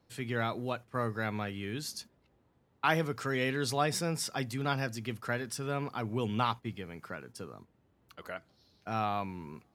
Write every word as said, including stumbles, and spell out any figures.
figure out what program I used. I have a creator's license. I do not have to give credit to them. I will not be giving credit to them. Okay. Um,